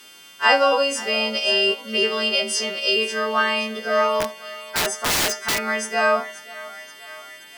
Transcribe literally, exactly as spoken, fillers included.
I've always been a Maybelline Instant Age Rewind girl as far as primers go.